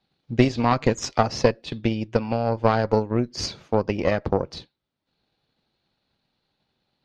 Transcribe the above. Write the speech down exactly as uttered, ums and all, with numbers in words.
These markets are said to be the more viable routes for the airport.